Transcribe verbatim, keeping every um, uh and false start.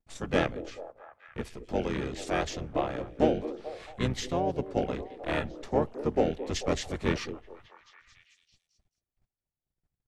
for damage. If the pulley is fastened by a bolt, install the pulley and torque the bolt to specification.